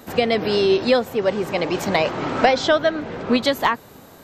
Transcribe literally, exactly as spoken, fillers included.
It's gonna be, you'll see what he's gonna be tonight. But show them, we just act